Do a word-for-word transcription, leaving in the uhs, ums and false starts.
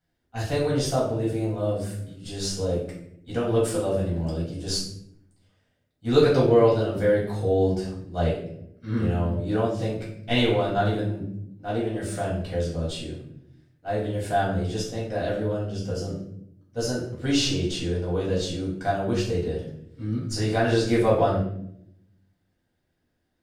I think when you stop believing in love, you just like you don't look for love anymore. Like you just you look at the world in a very cold light. Mm. You know, you don't think anyone, not even not even your friend, cares about you. Not even your family. You just think that everyone just doesn't doesn't appreciate you in the way that you kind of wish they did. Mm. So you kind of just give up on